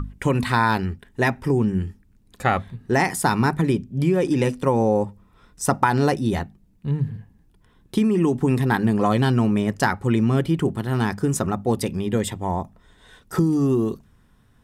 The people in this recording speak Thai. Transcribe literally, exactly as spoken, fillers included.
ทนทานและพลุนครับและสามารถผลิตเยื่ออิเล็กโทรสปันละเอียดที่มีรูพุนขนาดหนึ่งร้อยนาโนเมตรจากโพลิเมอร์ที่ถูกพัฒนาขึ้นสำหรับโปรเจกต์นี้โดยเฉพาะคือ